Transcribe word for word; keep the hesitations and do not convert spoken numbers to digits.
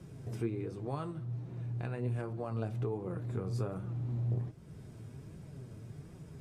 Three is one, and then you have one left over because uh,